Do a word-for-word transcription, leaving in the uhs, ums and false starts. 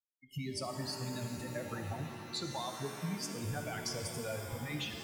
The key is obviously known to everyone, so Bob will easily have access to that information.